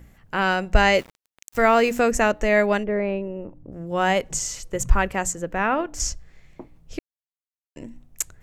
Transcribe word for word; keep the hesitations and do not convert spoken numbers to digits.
Um, but for all you folks out there wondering what this podcast is about,